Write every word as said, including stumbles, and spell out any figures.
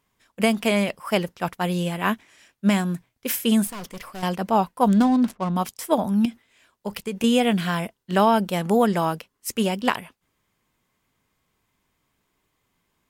Och den kan ju självklart variera, men det finns alltid ett skäl där bakom, någon form av tvång. Och det är det den här lagen, vår lag, speglar.